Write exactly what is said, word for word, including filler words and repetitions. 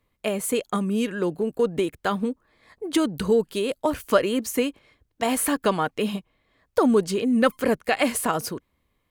ایسے امیر لوگوں کو دیکھتا ہوں جو دھوکے اور فریب سے پیسہ کماتے ہیں تو مجھے نفرت کا احساس ہوتا ہے۔